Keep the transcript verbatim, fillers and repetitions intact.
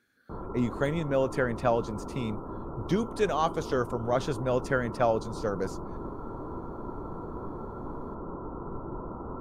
A Ukrainian military intelligence team duped an officer from Russia's military intelligence service